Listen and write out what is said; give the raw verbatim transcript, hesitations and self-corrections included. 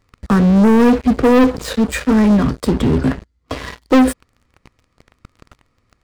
annoy people, so try not to do that. If